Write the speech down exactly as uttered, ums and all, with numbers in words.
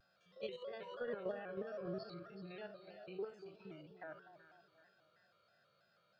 Estás colaborando con su señor operativo significado.